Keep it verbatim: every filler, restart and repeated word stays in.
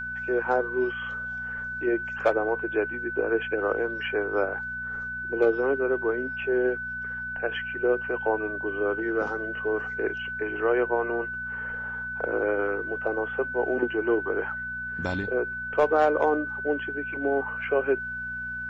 که هر روز یک خدمات جدیدی درش ارائه میشه و ملازمه داره با این که تشکیلات قانونگذاری و همینطور اجرای قانون متناسب با اون جلو بره. بله. تا به الان اون چیزی که ما شاهد